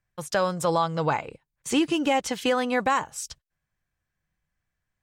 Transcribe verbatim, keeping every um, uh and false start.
milestones along the way so you can get to feeling your best.